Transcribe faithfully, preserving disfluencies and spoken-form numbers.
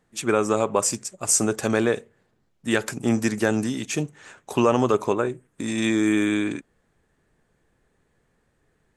biraz daha basit, aslında temele yakın indirgendiği için kullanımı da kolay. Ee,